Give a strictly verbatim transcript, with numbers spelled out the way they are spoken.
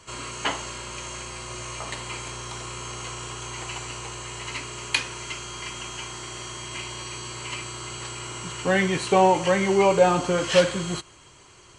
Bring your stone, bring your wheel down till it touches the